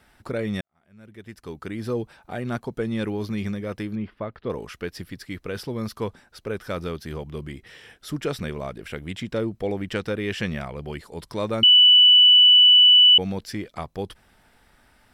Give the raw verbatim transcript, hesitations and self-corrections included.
Ukrajine energetickou krízou aj nakopenie rôznych negatívnych faktorov špecifických pre Slovensko z predchádzajúcich období. Súčasnej vláde však vyčítajú polovičaté riešenia alebo ich odkladanie pomoci a podpory